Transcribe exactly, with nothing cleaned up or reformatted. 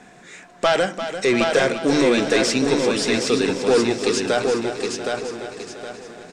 para evitar un noventa y cinco por ciento del polvo que está